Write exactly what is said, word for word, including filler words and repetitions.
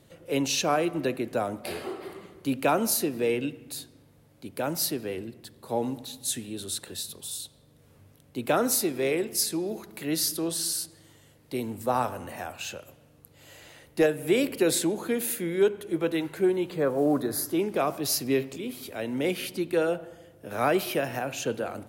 Entscheidender Gedanke. Die ganze Welt, die ganze Welt kommt zu Jesus Christus. Die ganze Welt sucht Christus, den wahren Herrscher. Der Weg der Suche führt über den König Herodes. Den gab es wirklich, ein mächtiger, reicher Herrscher der